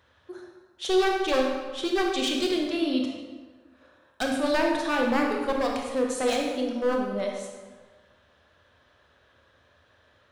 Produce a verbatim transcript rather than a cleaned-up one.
She loved you. She loved you. She did indeed. And for a long time, Margaret could not get her to say anything more than this.